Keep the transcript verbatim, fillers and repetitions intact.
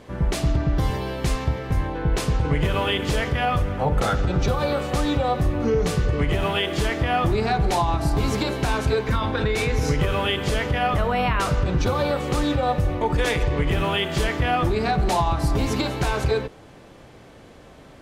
We get a lane checkout. Okay. Enjoy your freedom. We get a lane checkout. We have lost. These gift basket companies. We get a lane checkout. No way out. Enjoy your freedom. Okay. We get a lane checkout. We have lost. These gift basket.